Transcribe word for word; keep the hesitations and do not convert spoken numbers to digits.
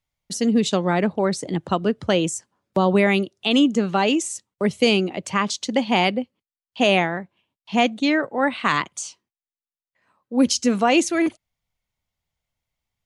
person who shall ride a horse in a public place while wearing any device or thing attached to the head, hair, headgear, or hat, which device or